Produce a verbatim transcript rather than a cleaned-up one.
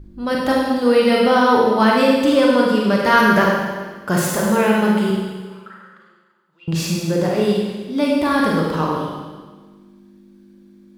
ꯃꯇꯝ ꯂꯣꯏꯔꯕ ꯋꯥꯔꯦꯟꯇꯤ ꯑꯃꯒꯤ ꯃꯇꯥꯡꯗ ꯀꯁꯇꯃꯔ ꯑꯃꯒꯤ ꯌꯦꯡꯁꯤꯟꯕꯗ ꯑꯩ ꯂꯩꯇꯥꯗꯕ ꯐꯥꯎꯏ ꯫